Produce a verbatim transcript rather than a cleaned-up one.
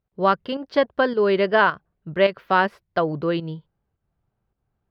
ꯋꯥꯀꯤꯡ ꯆꯠꯄ ꯂꯣꯏꯔꯒ ꯕ꯭ꯔꯦꯛꯐꯥꯁ ꯇꯧꯗꯣꯏꯅꯤ꯫